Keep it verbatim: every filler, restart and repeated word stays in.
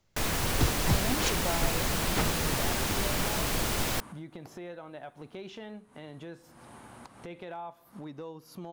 You can see it on the application and just take it off with those small